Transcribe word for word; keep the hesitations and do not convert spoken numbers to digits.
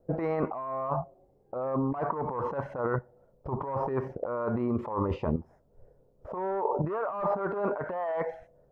contain a, a microprocessor to process uh, the information. So there are certain attacks